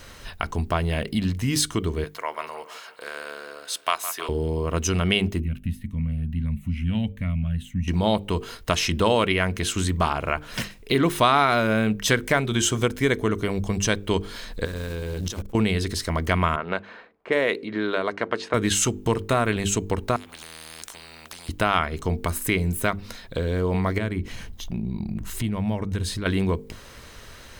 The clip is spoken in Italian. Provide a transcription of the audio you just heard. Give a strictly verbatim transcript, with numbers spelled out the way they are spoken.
accompagna il disco, dove trovano eh, spazio ragionamenti di artisti come Dylan Fujioka, Mai Sugimoto, Tashidori, anche Suzy Barra, e lo fa eh, cercando di sovvertire quello che è un concetto eh, giapponese che si chiama gaman, che è il, la capacità di sopportare l'insopportabile e con pazienza, eh, o magari fino a mordersi la lingua